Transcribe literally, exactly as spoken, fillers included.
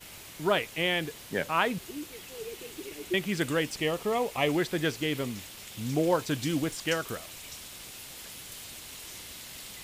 Right, and yeah. I think he's a great Scarecrow. I wish they just gave him more to do with Scarecrow.